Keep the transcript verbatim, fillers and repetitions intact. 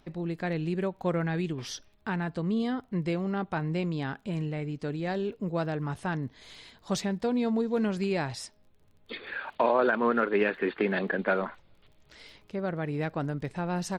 de publicar el libro Coronavirus, Anatomía de una pandemia, en la editorial Guadalmazán. José Antonio, muy buenos días. Hola, muy buenos días, Cristina, encantado. Qué barbaridad, cuando empezabas a